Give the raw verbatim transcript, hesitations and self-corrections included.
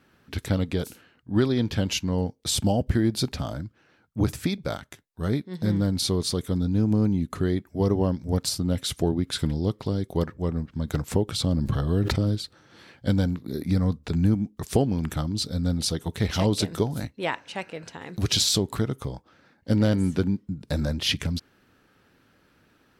to kind of get really intentional, small periods of time with feedback, right? Mm-hmm. And then so it's like on the new moon, you create what do I, what's the next four weeks going to look like? What what am I going to focus on and prioritize? And then, you know, the new full moon comes, and then it's like, okay, check how's in. it going? Yeah, check-in time. Which is so critical. And yes. then the and then she comes.